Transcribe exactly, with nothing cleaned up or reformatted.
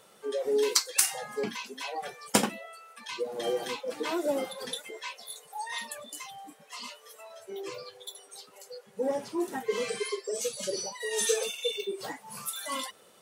dari Bandung Gunawan yang layani COVID. Buatku pandemi begitu banyak memberikan pelajaran kehidupan.